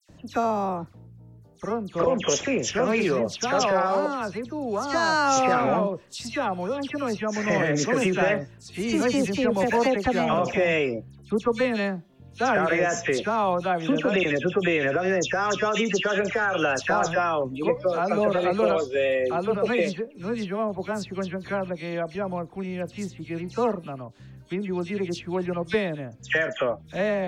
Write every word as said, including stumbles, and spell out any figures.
Ciao. Pronto? Pronto, sì, sono io. Ciao, ciao. Ah, sei tu. Ah, ciao. Ciao. Ci siamo, anche noi siamo noi. Eh, mi sentite? Sì, sì, noi sì, ci sentiamo sì, forte e chiaro. Ok. Tutto bene? Davide. Ciao ragazzi. Ciao Davide. Tutto Davide. bene, tutto bene. Davide, ciao, ciao Dito, ciao Giancarla. Ciao, ciao. ciao. Allora, allora, allora noi, dice, noi dicevamo poc'anzi con Giancarla che abbiamo alcuni artisti che ritornano, quindi vuol dire che ci vogliono bene. Certo. Eh,